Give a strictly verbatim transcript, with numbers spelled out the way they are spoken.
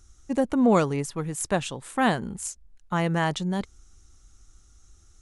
that the Morleys were his special friends, I imagine that